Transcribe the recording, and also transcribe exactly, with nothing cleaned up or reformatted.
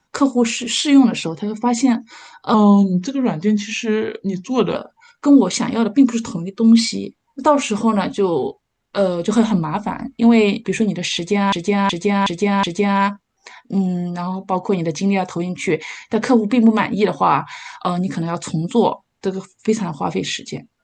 客户试试用的时候，他会发现，嗯，你这个软件其实你做的跟我想要的并不是同一个东西，到时候呢就呃就会很麻烦，因为比如说你的时间啊、时间啊、时间啊、时间啊、时间啊。嗯，然后包括你的精力要投进去，但客户并不满意的话，呃，你可能要重做，这个非常花费时间。